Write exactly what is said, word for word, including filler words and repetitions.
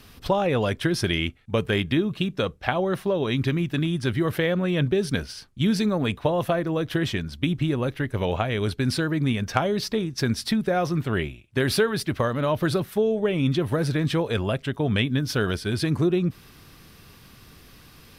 supply electricity, but they do keep the power flowing to meet the needs of your family and business. Using only qualified electricians, B P Electric of Ohio has been serving the entire state since two thousand three. Their service department offers a full range of residential electrical maintenance services, including